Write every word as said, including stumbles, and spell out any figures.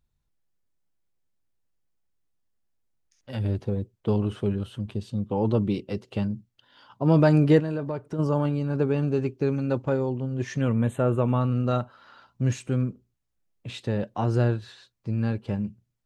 Evet, evet, doğru söylüyorsun kesinlikle. O da bir etken. Ama ben genele baktığın zaman yine de benim dediklerimin de pay olduğunu düşünüyorum. Mesela zamanında Müslüm işte Azer dinlerken